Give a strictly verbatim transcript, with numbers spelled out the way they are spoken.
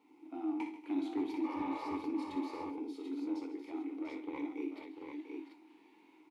um, kind of screws things in. Susan's two cell phones, so she's messing up your counting, right? Playing eight, right? Playing eight.